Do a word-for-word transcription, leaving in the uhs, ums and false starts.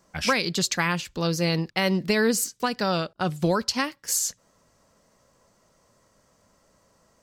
trash. Right. It just trash blows in. And there's like a, a vortex